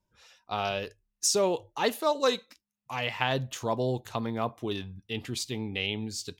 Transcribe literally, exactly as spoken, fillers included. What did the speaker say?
Uh, so I felt like I had trouble coming up with interesting names to